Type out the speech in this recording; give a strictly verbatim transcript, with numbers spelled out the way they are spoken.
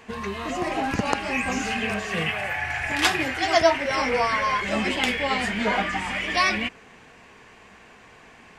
为什么说电风机的水？这个就不用刮了，就不想刮了。